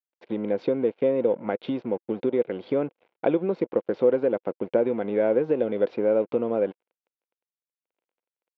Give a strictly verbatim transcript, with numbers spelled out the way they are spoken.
discriminación de género, machismo, cultura y religión, alumnos y profesores de la Facultad de Humanidades de la Universidad Autónoma del